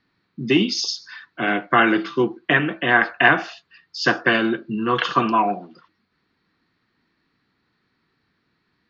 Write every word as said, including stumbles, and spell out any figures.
dix euh, par le groupe M R F s'appelle Notre Monde.